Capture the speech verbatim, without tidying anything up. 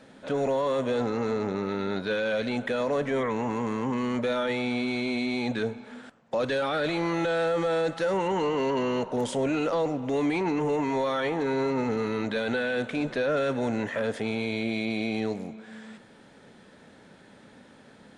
ترابا ذلك رجع بعيد قد علمنا ما تنقص الأرض منهم وعندنا كتاب حفيظ